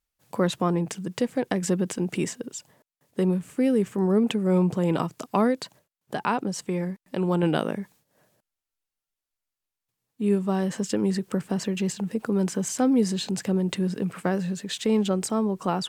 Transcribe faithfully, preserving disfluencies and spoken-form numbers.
corresponding to the different exhibits and pieces. They move freely from room to room, playing off the art, the atmosphere, and one another. U of I Assistant Music Professor Jason Finkelman says some musicians come into his improvisers exchange ensemble class